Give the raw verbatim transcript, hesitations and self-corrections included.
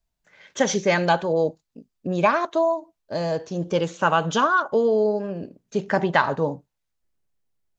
Cioè ci sei andato mirato? Eh, ti interessava già o mm, ti è capitato?